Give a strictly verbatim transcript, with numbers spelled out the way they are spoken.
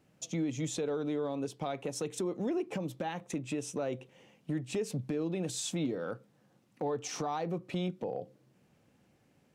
you, as you said earlier on this podcast. Like, so it really comes back to just like, you're just building a sphere or a tribe of people